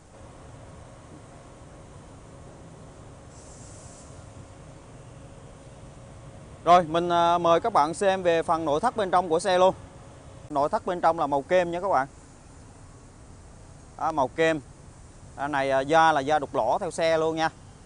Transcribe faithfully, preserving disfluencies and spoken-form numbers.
Rồi mình mời các bạn xem về phần nội thất bên trong của xe luôn. Nội thất bên trong là màu kem nha các bạn. Đó, màu kem. À, này da là da đục lỗ theo xe luôn nha.